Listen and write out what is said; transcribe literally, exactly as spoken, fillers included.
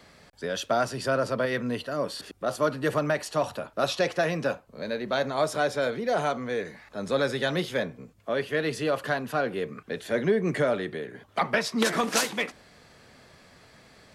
Sehr spaßig sah das aber eben nicht aus. Was wolltet ihr von Macs Tochter? Was steckt dahinter? Wenn er die beiden Ausreißer wiederhaben will, dann soll er sich an mich wenden. Euch werde ich sie auf keinen Fall geben. Mit Vergnügen, Curly Bill. Am besten, ihr kommt gleich mit.